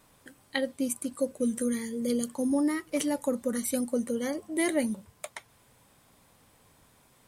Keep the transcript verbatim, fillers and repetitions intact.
Artístico-cultural de la comuna es la Corporación Cultural de Rengo.